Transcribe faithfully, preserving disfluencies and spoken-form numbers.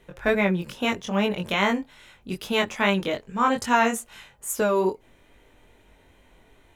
a program you can't join again. You can't try and get monetized. So